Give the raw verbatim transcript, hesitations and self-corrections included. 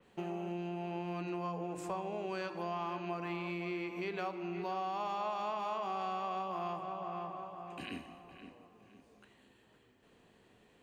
وأفوض أمري إلى الله